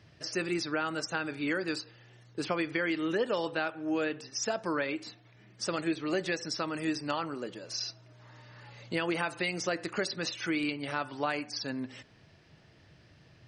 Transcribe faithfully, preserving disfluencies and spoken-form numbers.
festivities around this time of year, there's there's probably very little that would separate someone who's religious and someone who's non-religious. You know, we have things like the Christmas tree, and you have lights and